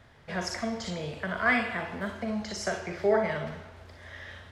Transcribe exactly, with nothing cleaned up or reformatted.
has come to me, and I have nothing to set before him.